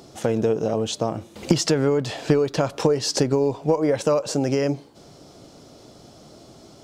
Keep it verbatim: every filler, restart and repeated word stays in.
Find out that I was starting. Easter Road, really tough place to go. What were your thoughts on the game?